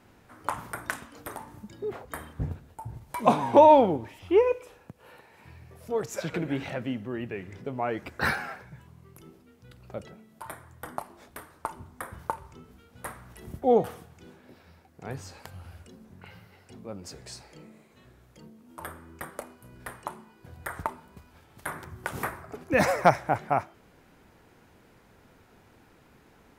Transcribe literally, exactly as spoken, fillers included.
Oh, shit. Four it's just going to be heavy breathing, the mic. But, oh, nice. eleven six.